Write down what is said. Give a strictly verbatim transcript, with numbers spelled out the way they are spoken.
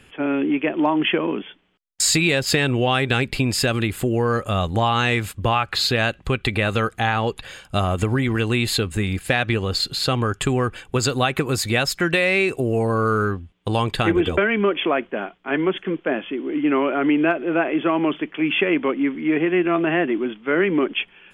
uh, you get long shows. C S N Y nineteen seventy-four uh, live box set put together out, uh, the re-release of the fabulous summer tour. Was it like it was yesterday or a long time ago? It was ago? very much like that. I must confess. It, you know, I mean, that that is almost a cliche, but you you hit it on the head. It was very much